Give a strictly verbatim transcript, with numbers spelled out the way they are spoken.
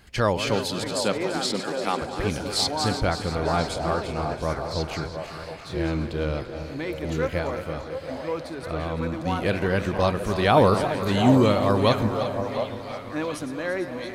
Charles Schulz's Deceptively Simple Comic Peanuts, its impact on their lives and art and on the broader culture. And uh, we have uh, um, the editor, Andrew Blauner, for the hour. The, you uh, are welcome. And it was a married man.